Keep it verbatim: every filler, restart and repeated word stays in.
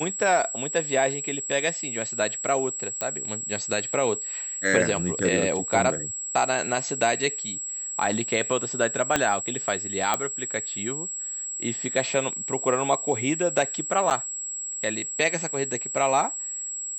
muita, muita viagem que ele pega assim, de uma cidade pra outra, sabe? Uma- De uma cidade pra outra. Por É, no exemplo, interior é, o aqui cara também. tá na, na cidade aqui, aí ele quer ir pra outra cidade trabalhar. O que ele faz? Ele abre o aplicativo e fica achando, procurando uma corrida daqui pra lá. Ele pega essa corrida daqui pra lá